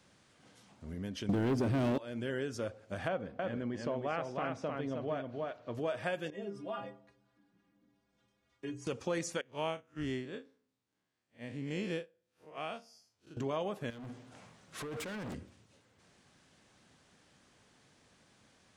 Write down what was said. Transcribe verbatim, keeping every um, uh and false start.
And we mentioned there is a hell and there is a, a heaven. heaven. And then we and saw then we last, saw last time something, time, something of, what, of what of what heaven is like. It's a place that God created, and He made it for us to dwell with Him for eternity.